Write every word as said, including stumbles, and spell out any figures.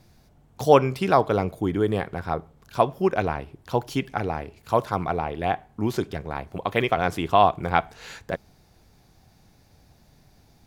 คนที่เรากำลังคุยด้วยเนี่ยนะครับเขาพูดอะไรเขาคิดอะไรเขาทำอะไรและรู้สึกอย่างไรผมเอาแค่นี้ก่อนนะสี่ข้อนะครับแต่